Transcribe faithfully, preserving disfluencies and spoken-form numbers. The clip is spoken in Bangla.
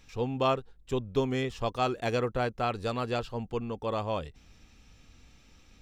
সোমবার চোদ্দ মে সকাল এগারোটায় তার জানাজা সম্পন্ন করা হয়